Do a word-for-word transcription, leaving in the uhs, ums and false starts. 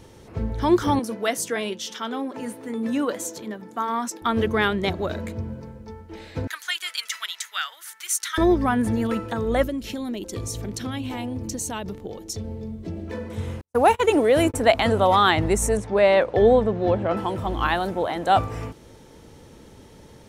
Hong Kong's West Drainage Tunnel is the newest in a vast underground network. Completed in twenty twelve, this tunnel runs nearly eleven kilometres from Tai Hang to Cyberport. So we're heading really to the end of the line. This is where all of the water on Hong Kong Island will end up.